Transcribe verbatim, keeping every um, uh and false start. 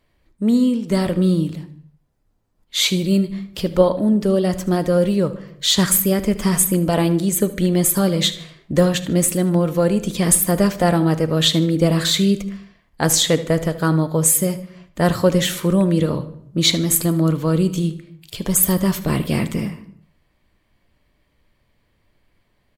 میل در میل. شیرین که با اون دولت مداری و شخصیت تحسین برانگیز و بیمثالش داشت مثل مرواریدی که از صدف در آمده باشه می درخشید، از شدت غم و غصه در خودش فرو میره و میشه مثل مرواریدی که به صدف برگرده.